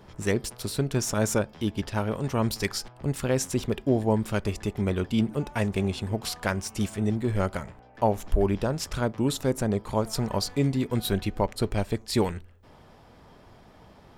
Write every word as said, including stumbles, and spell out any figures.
selbst zu Synthesizer, E-Gitarre und Drumsticks und fräst sich mit ohrwurmverdächtigen Melodien und eingängigen Hooks ganz tief in den Gehörgang. Auf Polydance treibt Roosevelt seine Kreuzung aus Indie und Synthie-Pop zur Perfektion.